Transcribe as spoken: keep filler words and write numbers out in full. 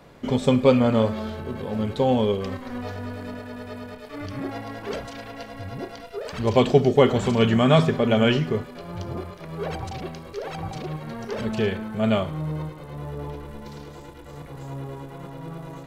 Ne consomme pas de mana. En même temps... Euh... Je vois pas trop pourquoi elle consommerait du mana, c'est pas de la magie quoi. Ok, mana.